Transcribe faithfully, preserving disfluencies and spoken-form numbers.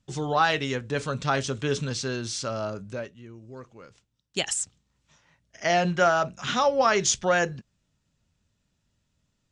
variety of different types of businesses uh, that you work with. Yes. And uh, how widespread